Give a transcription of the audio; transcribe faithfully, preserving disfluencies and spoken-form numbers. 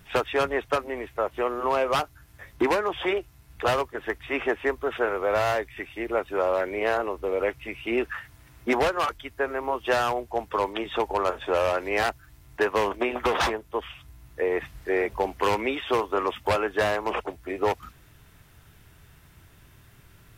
y esta administración nueva. Y bueno, sí, claro que se exige, siempre se deberá exigir, la ciudadanía nos deberá exigir. Y bueno, aquí tenemos ya un compromiso con la ciudadanía de dos mil doscientos este, compromisos, de los cuales ya hemos cumplido